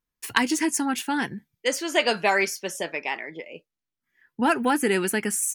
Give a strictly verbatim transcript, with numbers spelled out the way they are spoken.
I just had so much fun. This was like a very specific energy. What was it? It was like a